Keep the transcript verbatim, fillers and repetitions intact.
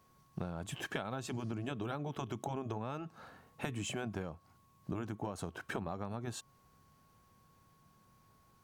네, 아직 투표 안 하신 분들은요. 노래 한 곡 더 듣고 오는 동안 해주시면 돼요. 노래 듣고 와서 투표 마감하겠습니다.